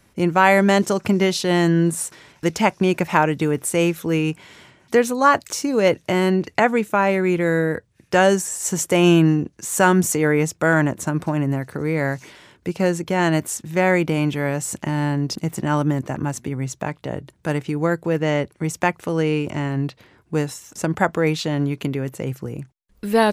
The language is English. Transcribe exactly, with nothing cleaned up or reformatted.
the environmental conditions, the technique of how to do it safely. There's a lot to it, and every fire eater does sustain some serious burn at some point in their career because, again, it's very dangerous and it's an element that must be respected. But if you work with it respectfully and with some preparation, you can do it safely. That